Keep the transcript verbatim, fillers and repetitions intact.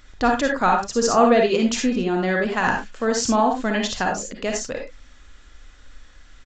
Doctor Crofts was already in treaty on their behalf for a small furnished house at Guestwick.